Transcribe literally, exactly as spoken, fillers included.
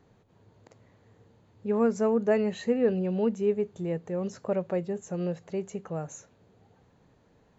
его зовут даня ширин ему девять лет и он скоро пойдет со мной в третий класс